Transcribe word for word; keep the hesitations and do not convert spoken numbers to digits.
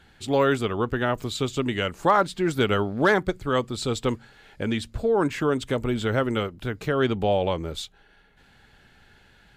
lawyers that are ripping off the system. You got fraudsters that are rampant throughout the system, and these poor insurance companies are having to, to carry the ball on this.